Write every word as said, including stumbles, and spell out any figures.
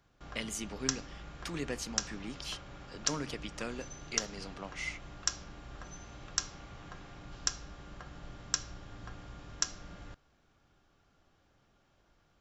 Elles y brûlent tous les bâtiments publics, dont le Capitole et la Maison Blanche.